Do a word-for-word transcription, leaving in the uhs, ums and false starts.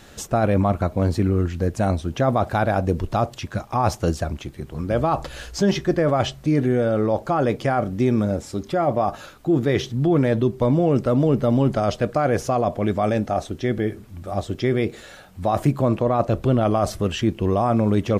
sta remarca Consiliului Județean Suceava, care a debutat și că astăzi am citit undeva. Sunt și câteva știri locale chiar din Suceava cu vești bune. După multă, multă, multă așteptare, sala polivalentă a Sucevei, a Sucevei va fi conturată până la sfârșitul anului. Cel